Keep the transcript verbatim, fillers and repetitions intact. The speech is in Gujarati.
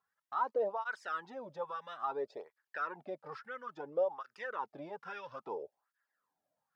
આ તહેવાર સાંજે ઉજવવામાં આવે છે કારણ કે કૃષ્ણનો જન્મ મધ્યરાત્રિએ થયો હતો.